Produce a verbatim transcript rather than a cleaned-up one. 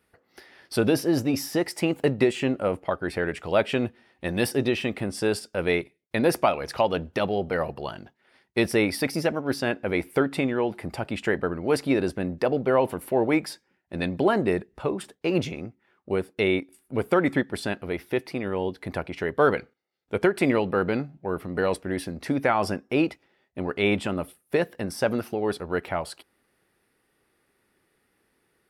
So this is the sixteenth edition of Parker's Heritage Collection, and this edition consists of a, and this, by the way, it's called a double barrel blend. It's a sixty-seven percent of a thirteen-year-old Kentucky straight bourbon whiskey that has been double barreled for four weeks and then blended post-aging with a with thirty-three percent of a fifteen-year-old Kentucky straight bourbon. The thirteen-year-old bourbon were from barrels produced in two thousand eight and were aged on the fifth and seventh floors of Rick House.